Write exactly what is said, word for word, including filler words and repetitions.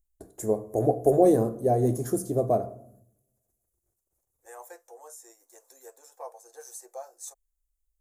Tu vois, pour moi, pour moi, il y a, un- il y a, il y a quelque chose qui va pas là. Mais en fait, pour moi, c'est il y a deux, il y a deux choses par rapport à ça. Déjà, je sais pas si